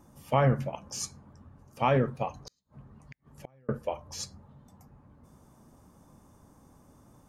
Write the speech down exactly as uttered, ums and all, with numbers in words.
Firefox, Firefox, Firefox.